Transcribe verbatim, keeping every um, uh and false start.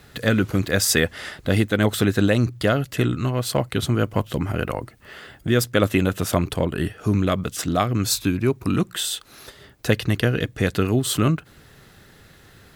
l u punkt se. Där hittar ni också lite länkar till några saker som vi har pratat om här idag. Vi har spelat in detta samtal i Humlabbets larmstudio på Lux. Tekniker är Peter Roslund.